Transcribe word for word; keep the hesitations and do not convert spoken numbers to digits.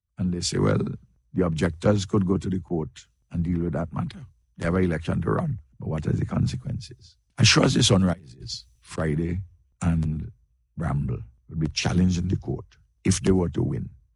And they say, well, the objectors could go to the court and deal with that matter. They have an election to run, but what are the consequences? As sure as the sun rises, Friday and Bramble will be challenged in the court if they were to win.